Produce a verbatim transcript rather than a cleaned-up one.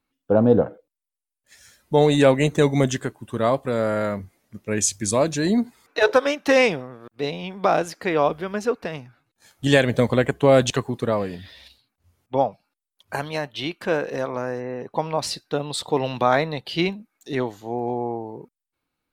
para melhor. Bom, e alguém tem alguma dica cultural para para esse episódio aí? Eu também tenho, bem básica e óbvia, mas eu tenho. Guilherme, então, qual é que é a tua dica cultural aí? Bom, a minha dica, ela é, como nós citamos Columbine aqui, eu vou